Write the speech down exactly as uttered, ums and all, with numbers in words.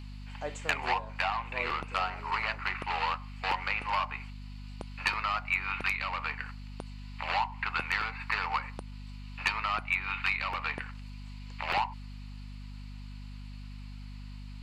I turned and walk down to your assigned re-entry floor or main lobby. Do not use the elevator. Walk to the nearest stairway. Do not use the elevator. Walk.